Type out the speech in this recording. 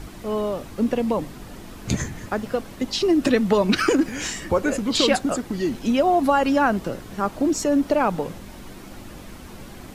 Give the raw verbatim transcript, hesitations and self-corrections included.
uh, întrebăm. Adică pe cine întrebăm? Poate să duci o discuție cu ei. E o variantă. Acum se întreabă.